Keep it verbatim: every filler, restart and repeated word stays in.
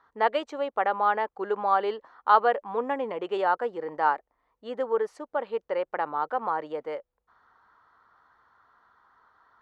நகைச்சுவை படமான குலுமாலில் அவர் முன்னணி நடிகையாக இருந்தார். இது ஒரு சூப்பர் ஹிட் திரைப்படமாக மாறியது.